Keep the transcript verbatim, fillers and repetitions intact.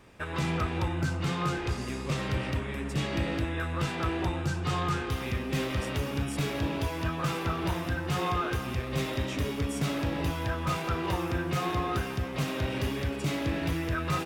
Я просто полноль, не подскажу я тебе, я просто полноль, я не доступен судьбу, я просто полный ноль, я не хочу быть собой, я просто полный ноль, подскажу я к тебе, я просто